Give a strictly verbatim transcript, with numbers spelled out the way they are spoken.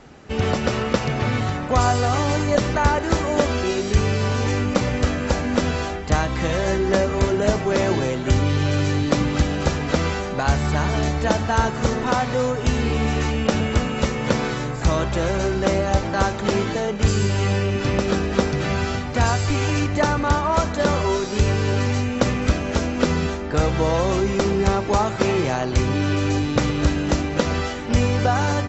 Walau ia tadu ukili, tak kele ule weweli, basa tataku padui, sodele atakli tadi, tapi jama oto udi, keboyu ngapwa khayali.